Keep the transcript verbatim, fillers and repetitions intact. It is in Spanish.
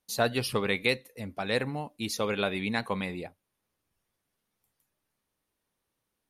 Ensayo sobre Goethe en Palermo y sobre la Divina Comedia.